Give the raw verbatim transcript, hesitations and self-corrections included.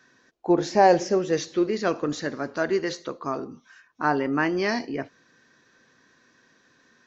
Cursà els seus estudis al Conservatori d'Estocolm, a Alemanya i a França.